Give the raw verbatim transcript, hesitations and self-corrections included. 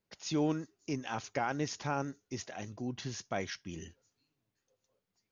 Die Aktion in Afghanistan ist ein gutes Beispiel.